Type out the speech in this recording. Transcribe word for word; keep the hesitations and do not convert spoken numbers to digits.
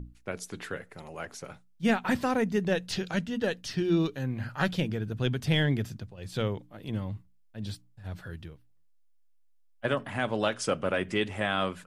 That's the trick on Alexa. Yeah, I thought I did that too. I did that too, and I can't get it to play, but Taryn gets it to play. So, you know, I just have her do it. I don't have Alexa, but I did have